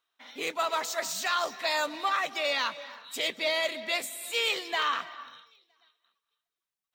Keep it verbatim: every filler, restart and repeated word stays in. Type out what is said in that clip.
ибо ваша жалкая магия теперь бессильна!